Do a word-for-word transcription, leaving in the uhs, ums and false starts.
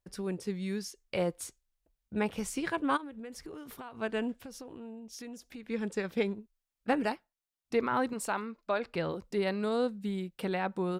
to interviews, at man kan sige ret meget om et menneske ud fra, hvordan personen synes, Pippi håndterer penge. Hvad med dig? Det er meget i den samme boldgade. Det er noget, vi kan lære både